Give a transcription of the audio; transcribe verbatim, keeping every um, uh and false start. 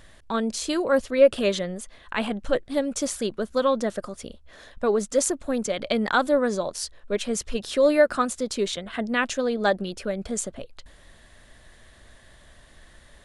On two or three occasions, I had put him to sleep with little difficulty, but was disappointed in other results which his peculiar constitution had naturally led me to anticipate.